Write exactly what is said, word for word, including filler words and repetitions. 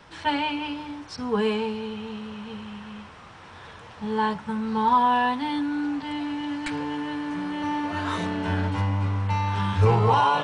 fades away like the morning dew. The water